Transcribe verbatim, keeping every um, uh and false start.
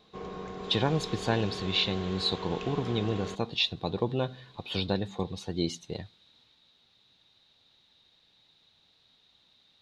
Вчера на специальном совещании высокого уровня мы достаточно подробно обсуждали формы содействия.